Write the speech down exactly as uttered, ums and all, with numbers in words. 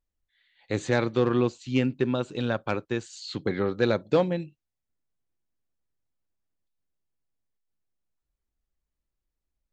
Ese ardor lo siente más en la parte superior del abdomen.